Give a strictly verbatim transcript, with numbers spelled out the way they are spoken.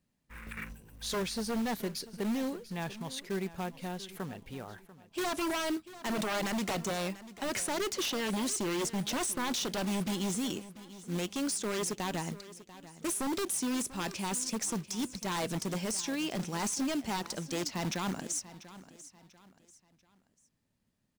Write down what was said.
Sources and Methods, the new national security podcast from N P R. Hey everyone, I'm Adora Nandugade. I'm excited to share a new series we just launched at W B E Z, Making Stories Without End. This limited series podcast takes a deep dive into the history and lasting impact of daytime dramas.